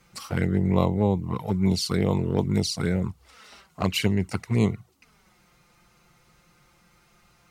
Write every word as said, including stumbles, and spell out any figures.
חייבים לעבוד, ועוד ניסיון ועוד ניסיון, עד שמתקנים.